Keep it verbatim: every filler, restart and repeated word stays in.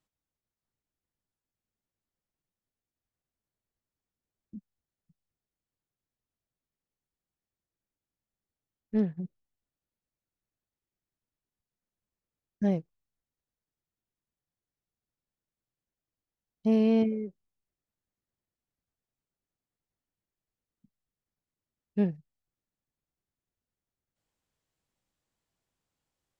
うんうん。はい。へえ。うん。